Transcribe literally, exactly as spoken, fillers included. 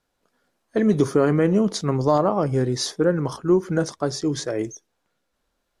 Almi d-ufiɣ iman-iw ttnemḍareɣ gar yisefra n Mexluf n At Qasi u Saɛid.